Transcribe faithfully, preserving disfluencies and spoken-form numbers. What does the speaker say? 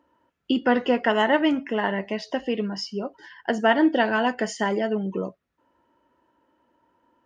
I perquè quedara ben clara aquesta afirmació, es varen tragar la cassalla d'un glop.